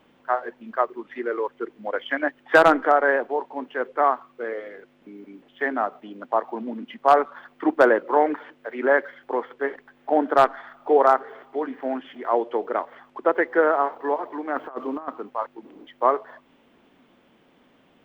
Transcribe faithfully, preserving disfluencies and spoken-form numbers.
care din cadrul zilelor Târgu Mureșene, seara în care vor concerta pe scena din Parcul Municipal trupele Bronx, Relax, Prospect, Contrax, Corax, Polifon și Autograf. Cu toate că a plouat, lumea s-a adunat în Parcul Municipal